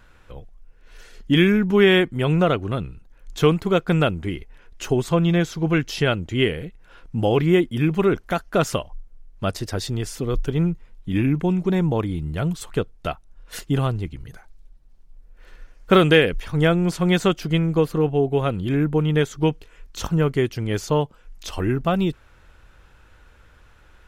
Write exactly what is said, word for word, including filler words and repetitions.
일부의 명나라군은 전투가 끝난 뒤 조선인의 수급을 취한 뒤에 머리의 일부를 깎아서 마치 자신이 쓰러뜨린 일본군의 머리인 양 속였다, 이러한 얘기입니다. 그런데 평양성에서 죽인 것으로 보고한 일본인의 수급 천여 개 중에서 절반이